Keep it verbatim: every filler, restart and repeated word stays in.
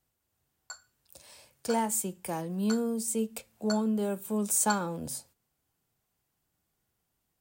Classical music, wonderful sounds.